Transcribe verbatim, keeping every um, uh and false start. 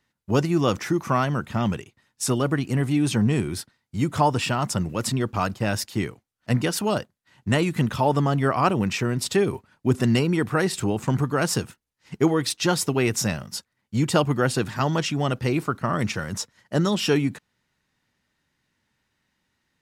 Whether you love true crime or comedy, celebrity interviews or news, you call the shots on what's in your podcast queue. And guess what? Now you can call them on your auto insurance too with the Name Your Price tool from Progressive. It works just the way it sounds. You tell Progressive how much you want to pay for car insurance, and they'll show you.